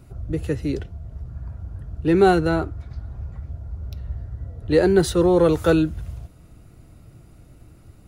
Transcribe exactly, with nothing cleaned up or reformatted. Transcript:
بكثير. لماذا؟ لأن سرور القلب